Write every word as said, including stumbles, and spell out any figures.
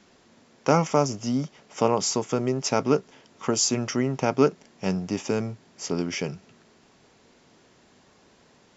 Telfast D Fexofenadine Tablets Cetirizine Tablets and Difflam Solution